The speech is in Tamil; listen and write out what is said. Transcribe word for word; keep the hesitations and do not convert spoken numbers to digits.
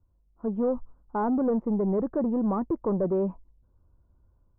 ஐயோ, ஆம்புலன்ஸ் இந்த நெருக்கடியில் மாட்டிக்கொண்டதே.